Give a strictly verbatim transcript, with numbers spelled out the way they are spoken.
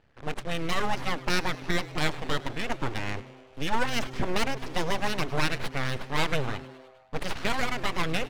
which we know was your father's first passion at the Beautiful Dome, Mueller is committed to delivering a great experience for everyone, which is highlighted by their new